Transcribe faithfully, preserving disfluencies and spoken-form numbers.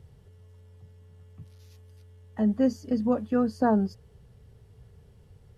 And this is what your sons